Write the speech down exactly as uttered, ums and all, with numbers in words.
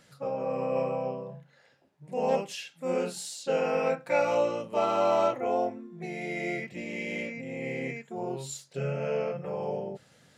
Watch wusste warum mir die nicht wusste no.